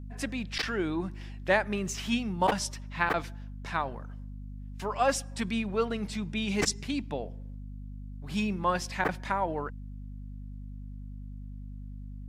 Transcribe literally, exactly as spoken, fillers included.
to be true, that means he must have power. For us to be willing to be his people, he must have power.